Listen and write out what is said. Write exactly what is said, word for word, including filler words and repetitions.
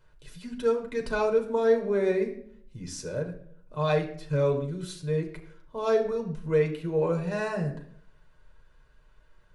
"If you don't get out of my way," he said, "I tell you, Snake, I will break your head."